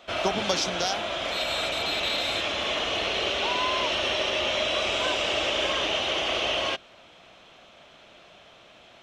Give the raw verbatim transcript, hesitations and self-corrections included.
Topun başında.